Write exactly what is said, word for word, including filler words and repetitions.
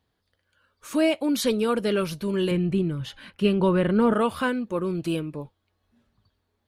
Fue un señor de los dunlendinos, quien gobernó Rohan por un tiempo.